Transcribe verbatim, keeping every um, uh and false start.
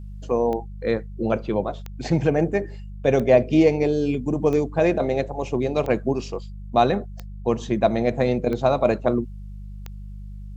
eso es un archivo más, simplemente, pero que aquí en el grupo de Euskadi también estamos subiendo recursos, ¿vale? Por si también estáis interesadas para echarle un